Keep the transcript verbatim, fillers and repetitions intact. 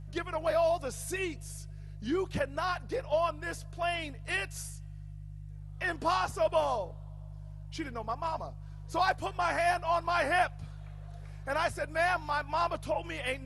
giving away all the seats. You cannot get on this plane. It's impossible. She didn't know my mama. So I put my hand on my hip, and I said, ma'am, my mama told me ain't